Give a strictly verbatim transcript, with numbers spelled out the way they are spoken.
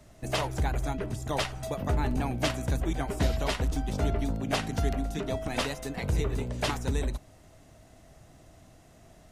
The folks got us under the scope, but for unknown reasons, cause we don't sell dope that you distribute. We don't contribute to your clandestine activity. My soliloquy.